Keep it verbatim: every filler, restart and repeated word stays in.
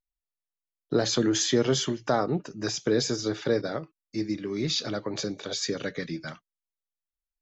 La solució resultant després es refreda i dilueix a la concentració requerida.